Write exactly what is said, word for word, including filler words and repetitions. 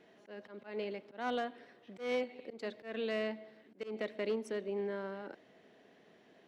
campanie electorală de încercările de interferință din